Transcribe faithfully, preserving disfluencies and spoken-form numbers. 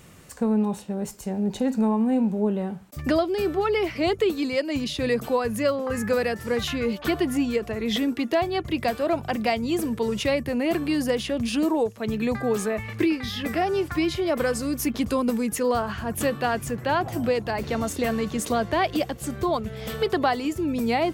выносливости, начались головные боли. Головные боли – это Елена еще легко отделалась, говорят врачи. Кето-диета – режим питания, при котором организм получает энергию за счет жиров, а не глюкозы. При их сжигании в печень образуются кетоновые тела – ацетоацетат, бета-океамасляная кислота и ацетон. Метаболизм меняется